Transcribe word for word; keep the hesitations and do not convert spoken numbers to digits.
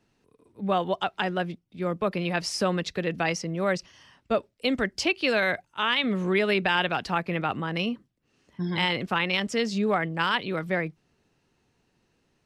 well, well, I love your book and you have so much good advice in yours. But in particular, I'm really bad about talking about money mm-hmm. and finances. You are not. You are very